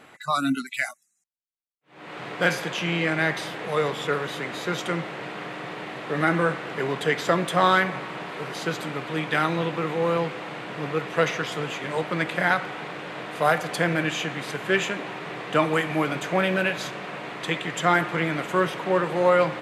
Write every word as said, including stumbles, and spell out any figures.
caught under the cap. That's the G E N X oil servicing system. Remember, it will take some time for the system to bleed down a little bit of oil, a little bit of pressure so that you can open the cap. Five to ten minutes should be sufficient. Don't wait more than twenty minutes. Take your time putting in the first quart of oil.